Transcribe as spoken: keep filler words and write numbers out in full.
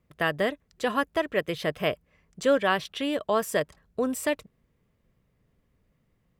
दर चौहत्तर प्रतिशत है, जो राष्ट्रीय औसत उनसठ